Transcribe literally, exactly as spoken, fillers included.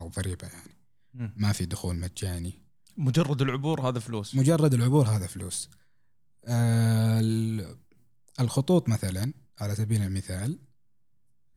أو ضريبة يعني م. ما في دخول مجاني. مجرد العبور هذا فلوس. مجرد العبور هذا فلوس. آه الخطوط مثلا على سبيل المثال